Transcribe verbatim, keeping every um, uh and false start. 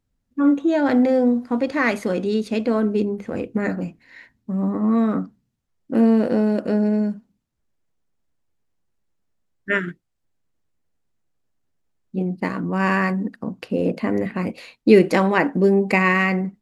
ท่องเที่ยวอันนึงเขาไปถ่ายสวยดีใช้โดรนบินสวยมากเลยอ๋อเออเออเอออ่ะยินสามวันโอเคทำนะคะอยู่จังหวัดบึงกาฬ